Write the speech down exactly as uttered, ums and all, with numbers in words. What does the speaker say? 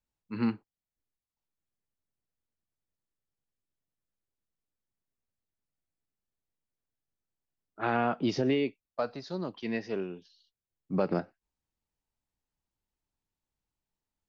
Ujú. Ah, ¿y sale Pattinson o quién es el Batman?